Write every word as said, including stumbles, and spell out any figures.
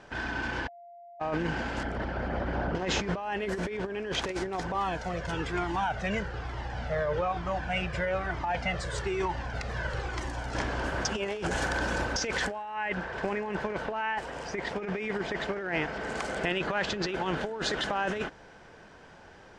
Um, unless you buy a Nigger Beaver Interstate, you're not buying a twenty ton trailer, in my opinion. They're a well-built made trailer, high tensile steel, T N A, six wide, twenty-one foot of flat, six foot of beaver, six foot of ramp. Any questions? eight one four, six five eight